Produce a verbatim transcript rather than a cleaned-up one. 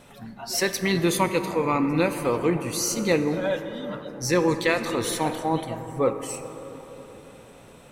sept mille deux cent quatre-vingt-neuf rue du Cigallon, zéro quatre, cent trente Volx.